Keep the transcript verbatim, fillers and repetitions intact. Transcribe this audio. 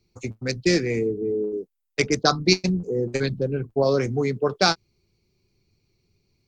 lógicamente, de, de, de que también eh, deben tener jugadores muy importantes.